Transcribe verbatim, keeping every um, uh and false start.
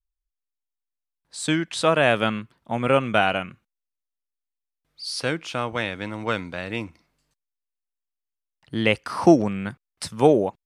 Surt sa räven om rönnbären. Surt sa räven om rönnbären. Lektion två.